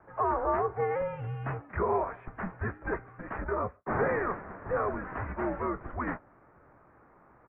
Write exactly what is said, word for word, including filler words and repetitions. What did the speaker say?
Uh-huh. Gosh, this technician up. Bam! Now it's evil versus sweet.